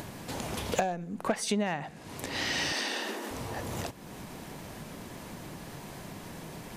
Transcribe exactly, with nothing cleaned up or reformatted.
um, questionnaire.